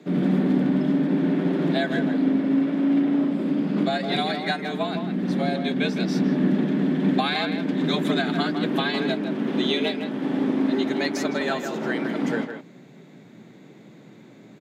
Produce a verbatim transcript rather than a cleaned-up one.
Everywhere. But you know what? You got to move on. That's the way I do business. Buy them, you go for that hunt, you find the, the unit, and you can make somebody else's dream come true.